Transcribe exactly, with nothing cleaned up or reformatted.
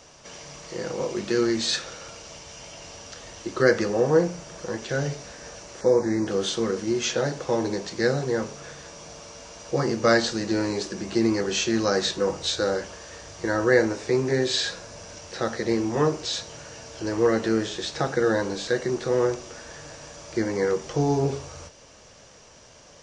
Yeah, what we do is you grab your line, okay, fold it into a sort of U shape, holding it together. Now, what you're basically doing is the beginning of a shoelace knot. So, you know, around the fingers, tuck it in once, and then what I do is just tuck it around the second time, giving it a pull,